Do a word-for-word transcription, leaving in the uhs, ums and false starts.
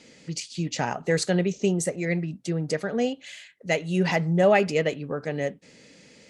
B T Q child. There's going to be things that you're going to be doing differently that you had no idea that you were going to